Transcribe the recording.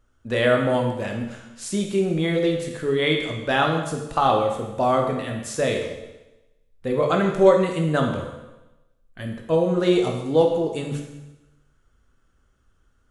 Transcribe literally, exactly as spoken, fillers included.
They are among them, seeking merely to create a balance of power for bargain and sale. They were unimportant in number, and only of local influence.